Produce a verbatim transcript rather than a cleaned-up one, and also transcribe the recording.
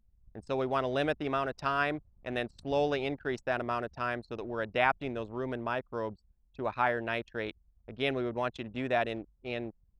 And so we want to limit the amount of time and then slowly increase that amount of time so that we're adapting those rumen microbes to a higher nitrate. Again, we would want you to do that in, in